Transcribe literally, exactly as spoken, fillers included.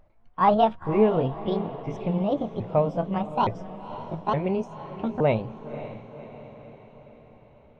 I have clearly been discriminated because of my sex, the feminists complain.